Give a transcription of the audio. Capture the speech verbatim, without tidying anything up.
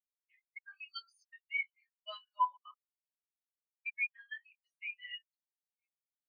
I know you look stupid, but go off. Right now, let me just say this.